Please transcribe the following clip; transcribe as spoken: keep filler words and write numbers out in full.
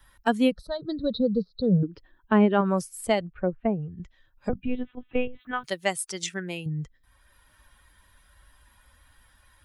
Of the excitement which had disturbed, I had almost said profaned, her beautiful face not a vestige remained.